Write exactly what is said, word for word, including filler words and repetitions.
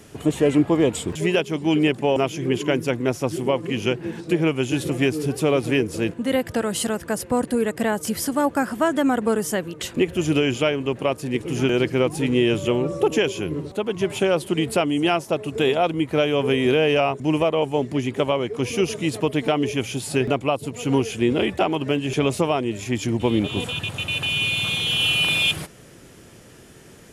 na świeżym powietrzu. Widać ogólnie po naszych mieszkańcach miasta Suwałki, że tych rowerzystów jest coraz więcej. Dyrektor Ośrodka Sportu i Rekreacji w Suwałkach Waldemar Borysewicz. Niektórzy dojeżdżają do pracy, niektórzy rekreacyjnie jeżdżą. To cieszy. To będzie przejazd ulicami miasta, tutaj Armii Krajowej, Reja, Bulwarową, później kawałek Kościuszki. Spotykamy się wszyscy na placu Przymuszli. No i tam odbędzie się losowanie dzisiejszych upominków.